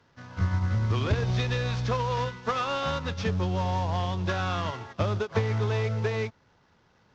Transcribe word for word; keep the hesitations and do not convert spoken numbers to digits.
The legend is told from the Chippewa on down of the big lake they